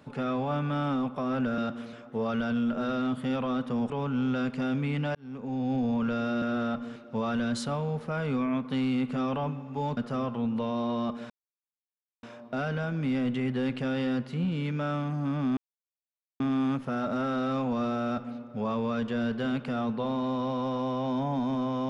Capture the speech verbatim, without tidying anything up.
وما قلى وللآخرة خير لك من الأولى ولسوف يعطيك ربك ترضى ألم يجدك يتيما فآوى ووجدك ضالا